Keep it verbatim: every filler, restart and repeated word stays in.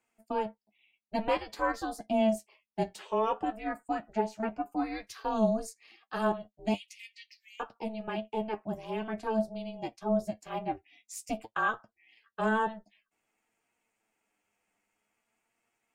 foot. The metatarsals is the top of your foot, just right before your toes. Um, they tend to drop, and you might end up with hammer toes, meaning the toes that kind of stick up. Um,